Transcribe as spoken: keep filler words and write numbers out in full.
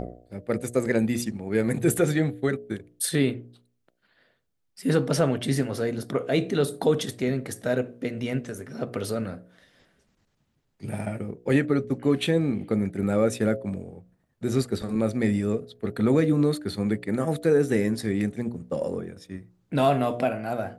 Aparte estás grandísimo, obviamente estás bien fuerte. Sí, sí, eso pasa muchísimo. O sea, y los, pro- ahí te- los coaches tienen que estar pendientes de cada persona. Claro. Oye, pero tu coach en- cuando entrenabas sí era como de esos que son más medidos, porque luego hay unos que son de que no, ustedes dense y entren con todo y así. No, no, para nada.